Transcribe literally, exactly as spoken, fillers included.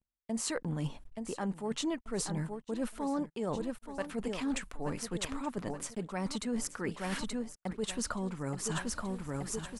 And certainly, and the unfortunate prisoner unfortunate would have fallen ill would have fallen but for the counterpoise which Providence had granted to his grief, granted to his and which was called Rosa, which was called Rosa.